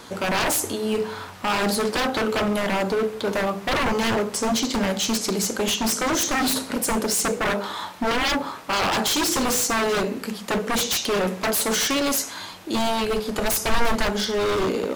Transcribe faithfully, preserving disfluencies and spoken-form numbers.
раз, и а, результат только меня радует. Туда поры у меня вот значительно очистились. Я, конечно, не скажу, что на сто процентов все поры, но а, очистились, какие-то прыщички подсушились, и какие-то воспаления также